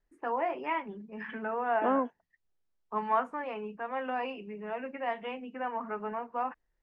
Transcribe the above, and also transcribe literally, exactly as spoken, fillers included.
سواء يعني اللي هو اه. هم اصلا يعني فاهمة اللي هو ايه بيشغلوا كده اغاني كده مهرجانات بقى